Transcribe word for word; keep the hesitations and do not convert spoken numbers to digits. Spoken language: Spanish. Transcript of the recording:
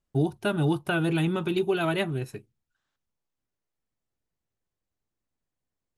Me gusta, me gusta ver la misma película varias veces.